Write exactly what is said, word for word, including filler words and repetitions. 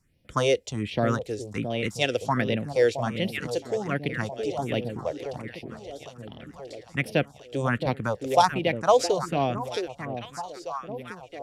play it to Charlotte because they it's the end of the format they don't care as much. And it's a cool archetype. People like cool archetypes. Next up, do we want to talk about the Flappy deck that also saw